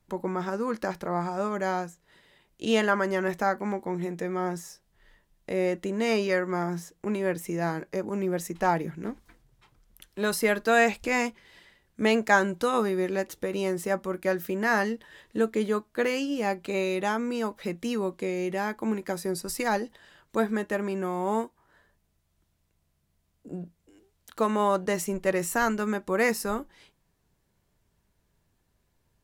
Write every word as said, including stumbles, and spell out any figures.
un poco más adultas, trabajadoras, y en la mañana estaba como con gente más eh, teenager, más universidad, eh, universitarios, ¿no? Lo cierto es que me encantó vivir la experiencia porque al final lo que yo creía que era mi objetivo, que era comunicación social, pues me terminó como desinteresándome por eso.